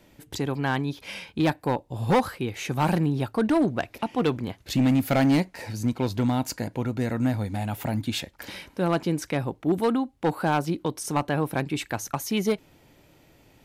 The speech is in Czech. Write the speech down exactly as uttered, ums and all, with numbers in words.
v přirovnáních jako hoch je švarný jako doubek a podobně. Příjmení Franěk vzniklo z domácké podoby rodného jména František. To je latinského původu, pochází od svatého Františka z Asízy.